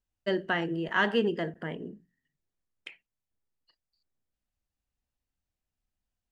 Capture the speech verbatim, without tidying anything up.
निकल पाएंगे, आगे निकल पाएंगे।